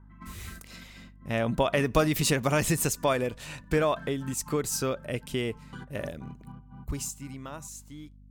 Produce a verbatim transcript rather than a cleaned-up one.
È un po', è un po' difficile parlare senza spoiler, però il discorso è che ehm, questi rimasti